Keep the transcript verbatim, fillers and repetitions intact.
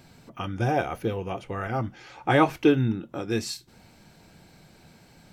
I'm there. I feel that's where I am. I often, uh, this